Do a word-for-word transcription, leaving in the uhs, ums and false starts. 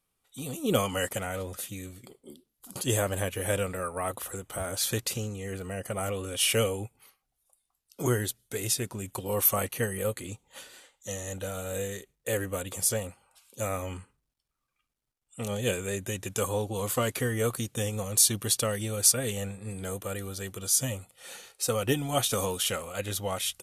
you, you know American Idol, if you, if you haven't had your head under a rock for the past fifteen years, American Idol is a show where it's basically glorified karaoke, and uh, everybody can sing. Um, well, yeah, they, they did the whole glorified karaoke thing on Superstar U S A, and nobody was able to sing. So I didn't watch the whole show. I just watched